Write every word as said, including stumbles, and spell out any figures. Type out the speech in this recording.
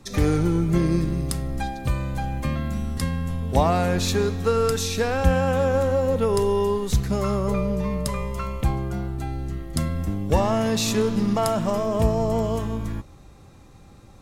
Discouraged, why should the shadows come? Why should my heart